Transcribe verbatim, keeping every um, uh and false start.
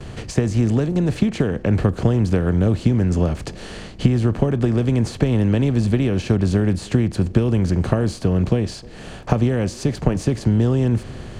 says he is living in the future and proclaims there are no humans left. He is reportedly living in Spain, and many of his videos show deserted streets with buildings and cars still in place. Javier has six point six million